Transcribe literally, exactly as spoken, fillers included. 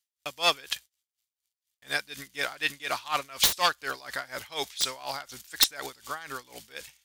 above it, and that didn't get I didn't get a hot enough start there like I had hoped, so I'll have to fix that with a grinder a little bit.